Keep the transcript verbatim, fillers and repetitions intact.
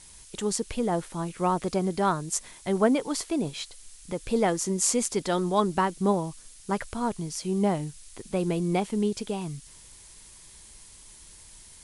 It was a pillow fight rather than a dance, and when it was finished, the pillows insisted on one bag more, like partners who know that they may never meet again.